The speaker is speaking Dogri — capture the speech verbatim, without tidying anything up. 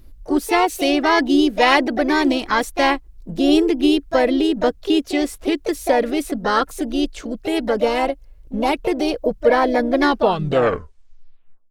कुसै सेवा गी वैध बनाने आस्तै गेंद गी परली बक्खी च स्थित सर्विस बाक्स गी छूह्ते बगैर नैट्ट दे उप्परा लंघना पौंदा ऐ।